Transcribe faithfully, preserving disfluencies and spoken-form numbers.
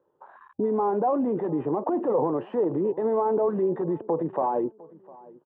mi manda un link e dice: ma questo lo conoscevi? E mi manda un link di Spotify.